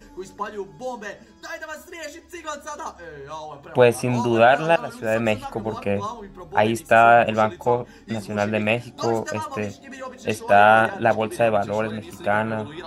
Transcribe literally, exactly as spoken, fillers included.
Pues sin dudarla la Ciudad de México, porque ahí está el Banco Nacional de México, este, está la Bolsa de Valores mexicana,